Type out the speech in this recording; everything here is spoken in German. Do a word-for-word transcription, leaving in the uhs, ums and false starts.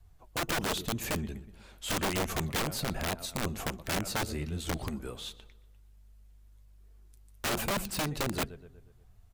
Und du wirst ihn finden, so du ihn von ganzem Herzen und von ganzer Seele suchen wirst. Am fünfzehnten September